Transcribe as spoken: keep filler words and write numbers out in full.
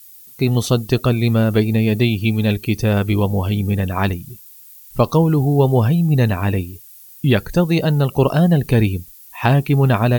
مصدقا لما بين يديه من الكتاب ومهيمنا عليه. فقوله ومهيمنا عليه يقتضي أن القرآن الكريم حاكم على